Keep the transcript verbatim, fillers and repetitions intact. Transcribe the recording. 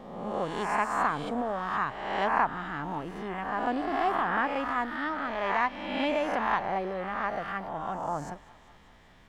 ผลอีกสักสามชั่วโมงค่ะแล้วกลับมาหาหมออีกทีนะคะตอนนี้คนไข้สามารถไปทานข้าวทานอะไรได้ไม่ได้จำกัดอะไรเลยนะคะแต่ทานของอ่อนๆสัก